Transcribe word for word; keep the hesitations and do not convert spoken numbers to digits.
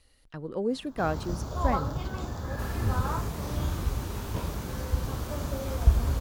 I will always regard you as a friend.